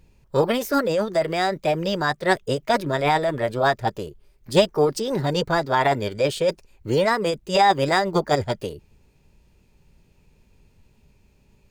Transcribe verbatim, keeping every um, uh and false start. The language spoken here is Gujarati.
ઓગણીસો નેવું દરમિયાન તેમની માત્ર એક જ મલયાલમ રજૂઆત હતી, જે કોચીન હનીફા દ્વારા નિર્દેશિત વીણા મેત્તિયા વિલાંગુકલ હતી.